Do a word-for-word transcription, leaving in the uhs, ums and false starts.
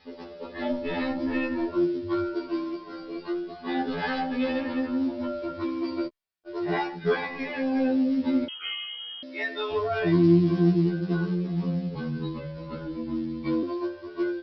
In the rain.